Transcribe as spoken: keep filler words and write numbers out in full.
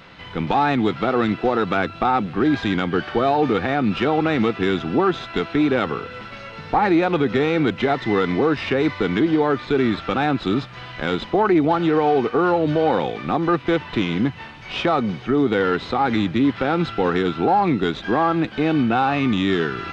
combined with veteran quarterback Bob Greasy, number twelve, to hand Joe Namath his worst defeat ever. By the end of the game, the Jets were in worse shape than New York City's finances as forty-one-year-old Earl Morrall, number fifteen, chugged through their soggy defense for his longest run in nine years.